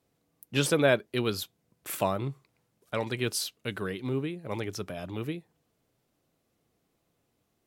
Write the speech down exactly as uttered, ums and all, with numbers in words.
just in that it was fun. I don't think it's a great movie. I don't think it's a bad movie.